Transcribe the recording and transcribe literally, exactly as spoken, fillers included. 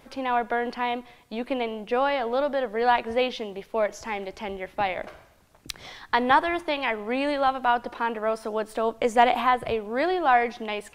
fifteen hour burn time, you can enjoy a little bit of relaxation before it's time to tend your fire. Another thing I really love about the Ponderosa wood stove is that it has a really large, nice